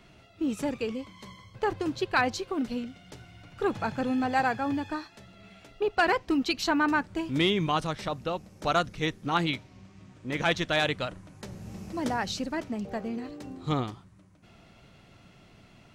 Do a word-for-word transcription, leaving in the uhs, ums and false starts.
मी जर गेले तर तुमची काळजी कोण घेईल? कृपा करून मला रागावू नका. मी परत तुमची क्षमा मागते. मी माझा शब्द परत घेत नाही. निघायची तयारी कर. मला आशीर्वाद नाही का देणार? हां